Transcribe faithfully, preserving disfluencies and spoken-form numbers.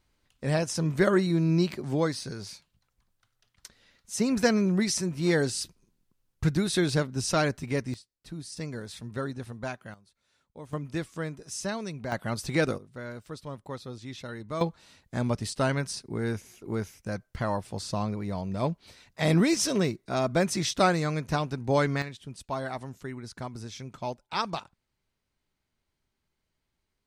It had some very unique voices. It seems that in recent years, producers have decided to get these two singers from very different backgrounds or from different sounding backgrounds together. The first one, of course, was Yishai Ribo and Mati Steinmetz with with that powerful song that we all know. And recently, uh, Bentzi Stein, a young and talented boy, managed to inspire Avram Fried with his composition called Abba.